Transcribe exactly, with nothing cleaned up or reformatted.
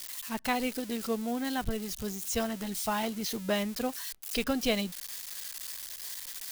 A carico del Comune la predisposizione del file di subentro che contiene